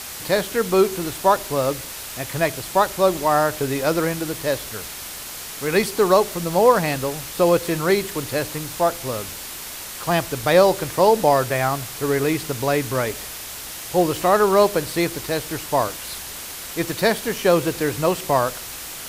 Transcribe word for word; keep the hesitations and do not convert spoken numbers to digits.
Tester boot to the spark plug and connect the spark plug wire to the other end of the tester. Release the rope from the mower handle so it's in reach when testing the spark plug. Clamp the bale control bar down to release the blade brake. Pull the starter rope and see if the tester sparks. If the tester shows that there's no spark,